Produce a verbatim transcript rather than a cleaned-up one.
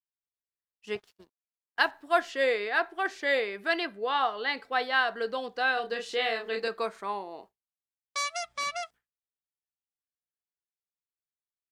Je crie. Approchez, approchez, venez voir l'incroyable dompteur de chèvres et de cochons.